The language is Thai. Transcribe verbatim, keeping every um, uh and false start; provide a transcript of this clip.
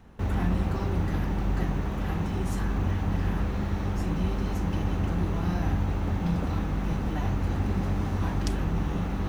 ครั้งนี้ก็เป็นการพบกันครั้งที่สามแล้วนะคะสิ่งที่ที่สังเกตเห็นก็คือว่ามีความเปลี่ยนแปลงเกิดขึ้นกับละครครั้งนี้